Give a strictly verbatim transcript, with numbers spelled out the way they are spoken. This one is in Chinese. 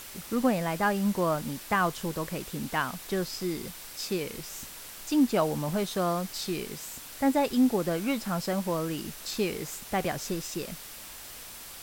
如果你来到英国，你到处都可以听到，就是 Cheers。 敬酒我们会说 Cheers， 但在英国的日常生活里 Cheers 代表谢谢。